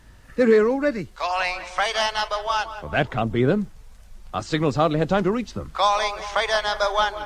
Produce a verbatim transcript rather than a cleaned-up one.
They're here already. Calling freighter number one. Well, that can't be them. Our signals hardly had time to reach them. Calling freighter number one.